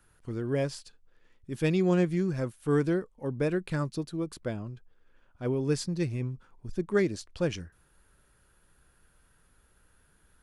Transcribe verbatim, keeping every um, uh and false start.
For the rest, if any one of you have further or better counsel to expound, I will listen to him with the greatest pleasure."